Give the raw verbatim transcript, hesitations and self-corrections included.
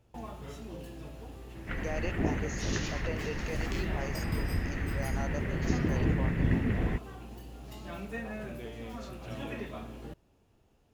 Garrett Anderson attended Kennedy High School in Granada Hills, California.